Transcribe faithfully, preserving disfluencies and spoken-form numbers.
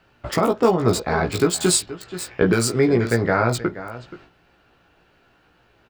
Try to throw in those adjectives. Just, it doesn't mean anything, guys, but